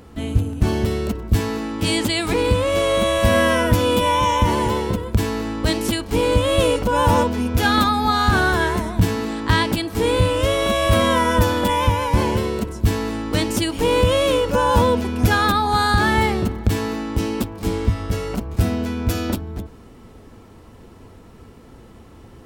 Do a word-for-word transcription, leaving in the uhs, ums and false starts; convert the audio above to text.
Is it real, yeah, when two people become one? I can feel it when two people become one.